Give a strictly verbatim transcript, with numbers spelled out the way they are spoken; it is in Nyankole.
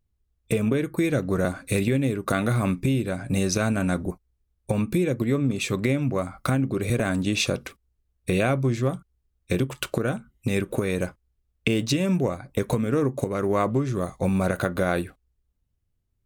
Embwa erikwiragura eriyo neirukanga aha mupiira nezaana nagwo. Omupiira guri omu maisho g'embwa kandi guriho erangi ishatu: eya bujwa, erikutukura n'erikwera. Egi embwa ekomire orukoba rwa bujwa omu maraka gaayo.